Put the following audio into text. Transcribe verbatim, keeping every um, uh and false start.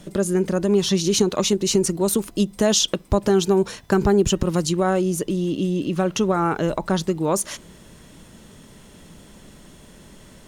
Prezydent Radomia sześćdziesiąt osiem tysięcy głosów i też potężną kampanię przeprowadziła i, i, i walczyła o każdy głos.